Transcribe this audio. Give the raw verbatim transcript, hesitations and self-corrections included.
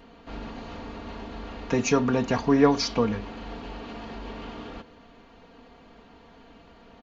ты че блядь охуел что ли